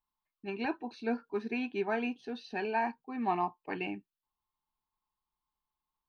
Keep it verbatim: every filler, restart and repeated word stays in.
ning lõpuks lõhkus riigi valitsus selle kui monopoli.